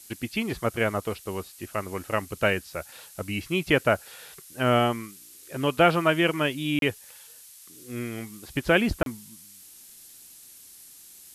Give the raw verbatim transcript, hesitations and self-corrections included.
джи пи ти, несмотря на то, что вот Стефан Вольфрам пытается объяснить это. Но даже, наверное, и специалистам